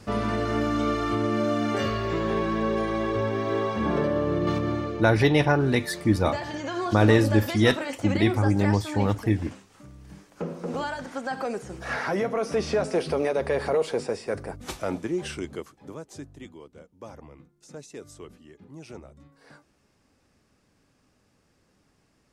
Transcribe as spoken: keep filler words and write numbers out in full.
La générale l'excusa. Malaise de fillette troublée par une émotion imprévue. А я просто счастлив, что у меня такая хорошая соседка. Андрей Шиков, двадцать три года, бармен, сосед Софьи, не женат.